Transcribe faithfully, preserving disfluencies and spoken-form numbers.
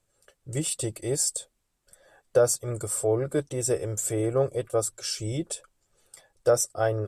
Wichtig ist, dass im Gefolge dieser Empfehlung etwas geschieht, das einen